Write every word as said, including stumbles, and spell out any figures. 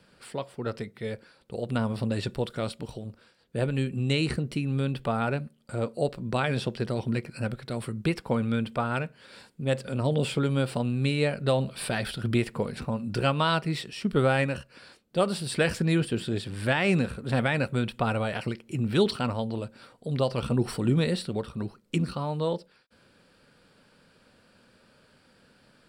vlak voordat ik uh, de opname van deze podcast begon. We hebben nu negentien muntparen uh, op Binance op dit ogenblik. Dan heb ik het over Bitcoin muntparen met een handelsvolume van meer dan vijftig bitcoins. Gewoon dramatisch, super weinig. Dat is het slechte nieuws. Dus er, is weinig, er zijn weinig muntparen waar je eigenlijk in wilt gaan handelen, omdat er genoeg volume is. Er wordt genoeg ingehandeld.